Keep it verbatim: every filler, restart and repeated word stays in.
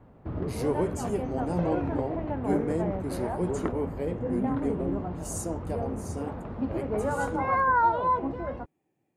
Je retire mon amendement, de même que je retirerai le numéro huit cent quarante-cinq rectifié.